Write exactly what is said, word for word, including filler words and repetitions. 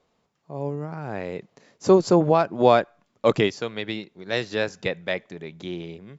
alright so so what what okay so maybe let's just get back to the game